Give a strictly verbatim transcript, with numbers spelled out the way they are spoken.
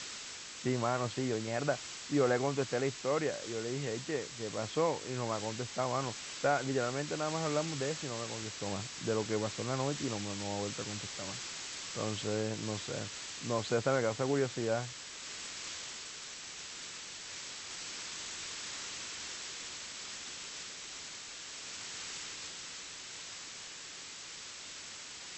Sí, mano, sí, yo mierda. Y yo le contesté la historia. Yo le dije, che, ¿qué pasó? Y no me ha contestado, mano. O sea, literalmente nada más hablamos de eso y no me contestó más. De lo que pasó en la noche y no me, no me ha vuelto a contestar más. Entonces, no sé. No sé, se me causa curiosidad.